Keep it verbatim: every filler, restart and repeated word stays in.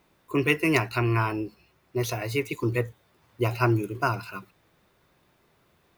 คุณเพชรยังอยากทำงานในสายอาชีพที่คุณเพชรอยากทำอยู่หรือเปล่าครับ